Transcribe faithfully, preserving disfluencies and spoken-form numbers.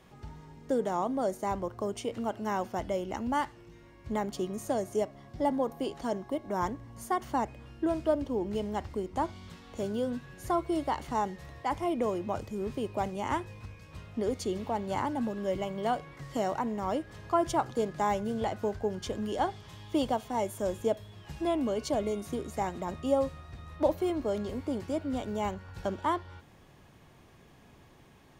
Từ đó mở ra một câu chuyện ngọt ngào và đầy lãng mạn. Nam chính Sở Diệp là một vị thần quyết đoán, sát phạt, luôn tuân thủ nghiêm ngặt quy tắc. Thế nhưng, sau khi gạ phàm, đã thay đổi mọi thứ vì Quan Nhã. Nữ chính Quan Nhã là một người lành lợi, khéo ăn nói, coi trọng tiền tài nhưng lại vô cùng trượng nghĩa. Vì gặp phải Sở Diệp nên mới trở lên dịu dàng đáng yêu. Bộ phim với những tình tiết nhẹ nhàng, ấm áp